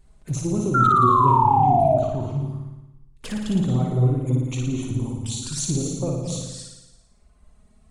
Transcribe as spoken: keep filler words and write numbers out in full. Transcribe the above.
As the weather was growing near the calm, Captain Guy wanted to go to the ropes to see what it was.